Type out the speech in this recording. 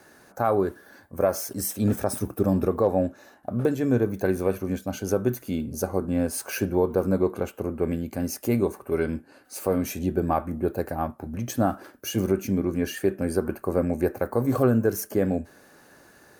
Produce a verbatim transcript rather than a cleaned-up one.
Tały wraz z infrastrukturą drogową. Będziemy rewitalizować również nasze zabytki. Zachodnie skrzydło dawnego klasztoru dominikańskiego, w którym swoją siedzibę ma biblioteka publiczna. Przywrócimy również świetność zabytkowemu wiatrakowi holenderskiemu.